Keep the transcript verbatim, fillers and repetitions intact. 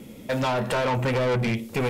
I'm not, I don't think I would be doing